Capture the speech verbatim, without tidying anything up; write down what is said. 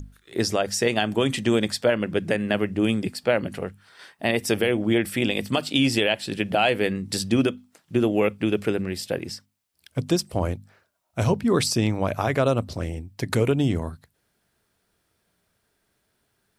is like saying, I'm going to do an experiment, but then never doing the experiment. Or, and it's a very weird feeling. It's much easier actually to dive in, just do the do the work, do the preliminary studies. At this point, I hope you are seeing why I got on a plane to go to New York,